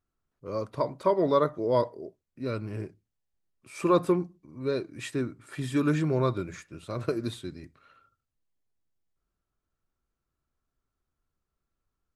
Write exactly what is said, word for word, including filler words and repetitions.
Ya tam tam olarak o, o- yani suratım ve işte fizyolojim ona dönüştü. Sana öyle söyleyeyim.